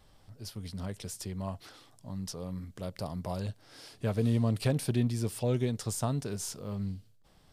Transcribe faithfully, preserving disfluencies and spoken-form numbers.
ist wirklich ein heikles Thema und ähm, bleibt da am Ball. Ja, wenn ihr jemanden kennt, für den diese Folge interessant ist, ähm,